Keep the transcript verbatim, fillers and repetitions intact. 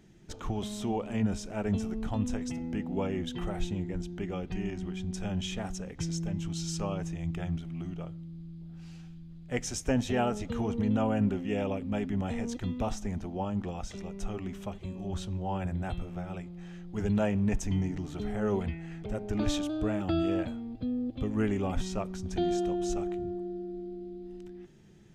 This caused sore anus, adding to the context of big waves crashing against big ideas, which in turn shatter existential society and games of Ludo. Existentiality caused me no end of, yeah, like maybe my head's combusting into wine glasses like totally fucking awesome wine in Napa Valley, with inane knitting needles of heroin, that delicious brown, yeah. But really life sucks until you stop sucking.